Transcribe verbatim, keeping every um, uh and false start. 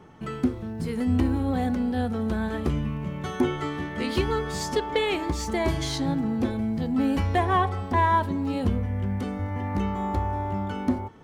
To the new end of the line, there used to be a station underneath that avenue.